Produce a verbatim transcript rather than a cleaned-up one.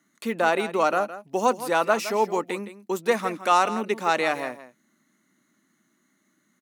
ਖਿਡਾਰੀ ਦੁਆਰਾ ਬਹੁਤ ਜ਼ਿਆਦਾ ਸ਼ੋਅਬੋਟਿੰਗ ਉਸਦੇ ਹੰਕਾਰ ਨੂੰ ਦਿਖਾ ਰਿਹਾ ਹੈ।